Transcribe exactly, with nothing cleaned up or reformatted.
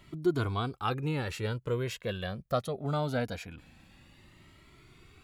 बौध्द धर्मान आग्नेय आशियांत प्रवेश केल्ल्यान ताचो उणाव जायत आशिल्लो.